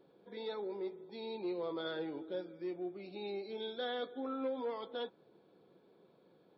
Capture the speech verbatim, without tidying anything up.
بيوم الدين وما يكذب به إلا كل معتد